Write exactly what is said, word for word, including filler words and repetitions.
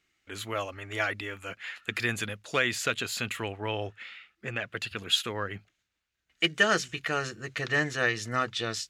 as well. I mean, the idea of the, the cadenza, and it plays such a central role in that particular story. It does, because the cadenza is not just